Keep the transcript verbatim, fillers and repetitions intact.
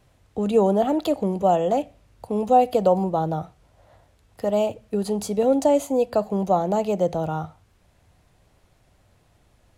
우리 오늘 함께 공부할래? 공부할 게 너무 많아. 그래, 요즘 집에 혼자 있으니까 공부 안 하게 되더라.